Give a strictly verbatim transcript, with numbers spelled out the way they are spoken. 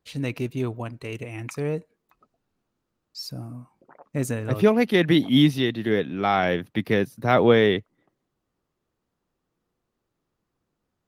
Shouldn't they give you one day to answer it? So, is it? I feel like it'd be easier to do it live because that way.